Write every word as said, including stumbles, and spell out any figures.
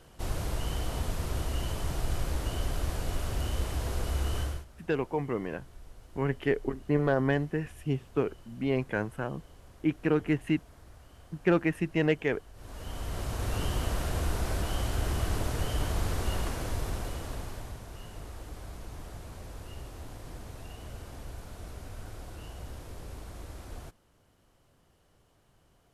Sí te lo compro, mira. Porque últimamente sí estoy bien cansado. Y creo que sí, creo que sí tiene que ver.